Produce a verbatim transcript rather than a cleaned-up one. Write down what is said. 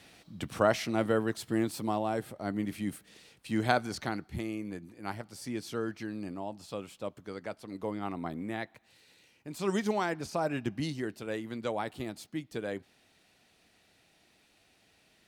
depression I've ever experienced in my life. I mean, if you've if you have this kind of pain, and, and I have to see a surgeon and all this other stuff because I got something going on in my neck. And so the reason why I decided to be here today, even though I can't speak today,